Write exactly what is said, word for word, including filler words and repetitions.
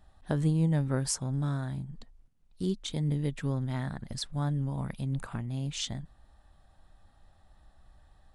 of the universal mind. Each individual man is one more incarnation.